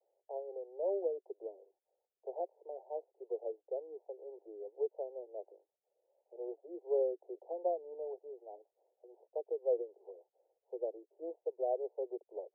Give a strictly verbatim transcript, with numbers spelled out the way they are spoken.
I am in no way to blame. Perhaps my housekeeper has done you some injury of which I know nothing." And with these words he turned out Nina with his knife and stuck it right into her, so that he pierced the bladder filled with blood.